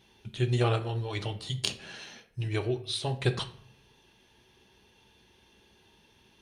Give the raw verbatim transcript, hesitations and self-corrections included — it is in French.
Soutenir l'amendement identique numéro cent quatre.